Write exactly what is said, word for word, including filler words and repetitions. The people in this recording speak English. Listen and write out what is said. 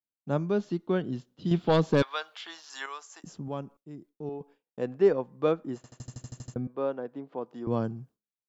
Number sequence is T four seven three zero six one eight O and date of birth is December nineteen forty one.